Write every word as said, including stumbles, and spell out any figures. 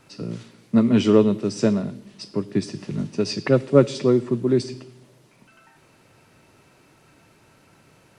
на международната сцена спортистите на ЦСКА, в това число и футболистите.